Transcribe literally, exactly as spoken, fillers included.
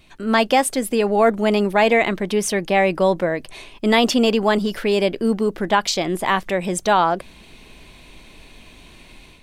My guest is the award-winning writer and producer Gary Goldberg. In nineteen eighty-one, he created Ubu Productions after his dog.